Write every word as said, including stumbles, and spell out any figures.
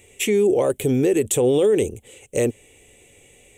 You are committed to learning and